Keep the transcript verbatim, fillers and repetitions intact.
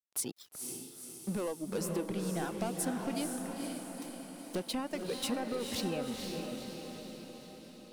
Bylo vůbec dobrý nápad sem chodit? Začátek večera byl příjemný.